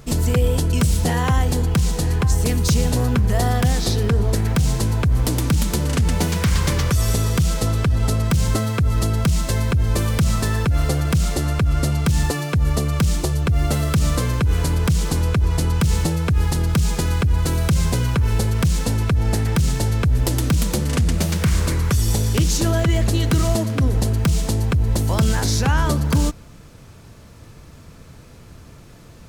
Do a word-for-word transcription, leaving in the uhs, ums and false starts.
Детей и стаю, всем, чем он дорожил. И человек не дрогнул, он нажал